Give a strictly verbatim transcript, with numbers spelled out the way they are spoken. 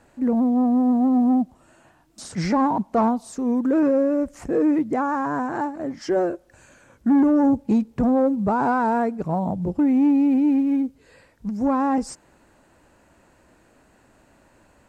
long. J'entends sous le feuillage l'eau qui tombe à grand bruit. Voici